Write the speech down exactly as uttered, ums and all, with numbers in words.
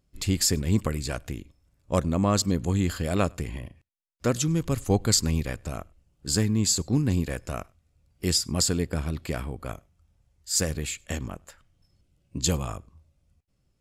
ठीक से नहीं पढ़ी जाती और नमाज में वही ख्याल आते हैं। तर्जुमे पर फोकस नहीं रहता, ज़हनी सुकून नहीं रहता। इस मसले का हल क्या होगा? सहरिश अहमद। जवाब,